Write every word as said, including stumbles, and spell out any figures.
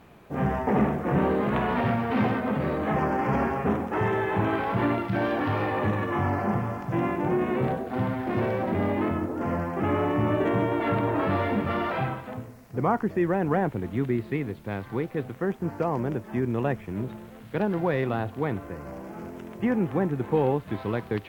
Democracy ran rampant at U B C this past week as the first installment of student elections got underway last Wednesday. Students went to the polls to select their